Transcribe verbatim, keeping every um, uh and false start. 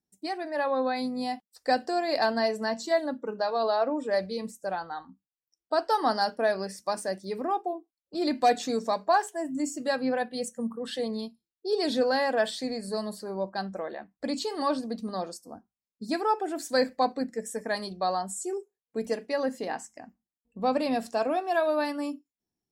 в Первой мировой войне, в которой она изначально продавала оружие обеим сторонам. Потом она отправилась спасать Европу, или почуяв опасность для себя в европейском крушении, или желая расширить зону своего контроля. Причин может быть множество. Европа же в своих попытках сохранить баланс сил потерпела фиаско. Во время Второй мировой войны